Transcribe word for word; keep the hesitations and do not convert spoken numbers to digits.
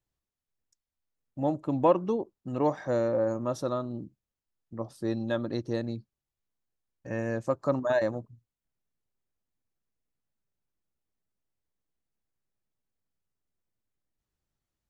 ممكن برضو نروح آه، مثلا نروح فين، نعمل ايه تاني؟ آه، فكر معايا ممكن.